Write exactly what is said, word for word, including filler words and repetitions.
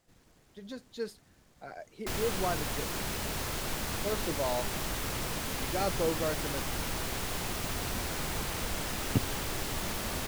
Just, just, uh, here's why the difference. First of all, you got Bogaerts in the